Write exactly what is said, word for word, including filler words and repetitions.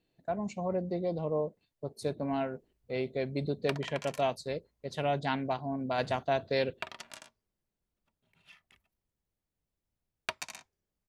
কারণ শহরের দিকে ধরো হচ্ছে তোমার এই বিদ্যুতের বিষয়টা তো আছে, এছাড়া যানবাহন বা যাতায়াতের